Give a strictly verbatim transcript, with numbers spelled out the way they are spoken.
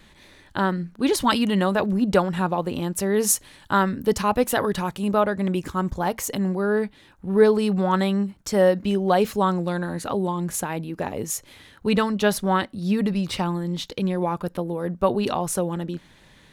Um, we just want you to know that we don't have all the answers. Um, the topics that we're talking about are going to be complex, and we're really wanting to be lifelong learners alongside you guys. We don't just want you to be challenged in your walk with the Lord, but we also want to be.